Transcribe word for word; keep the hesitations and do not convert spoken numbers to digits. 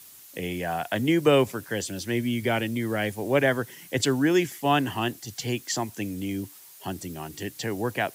a uh, a new bow for Christmas. Maybe you got a new rifle, whatever. It's a really fun hunt to take something new hunting on, to, to work out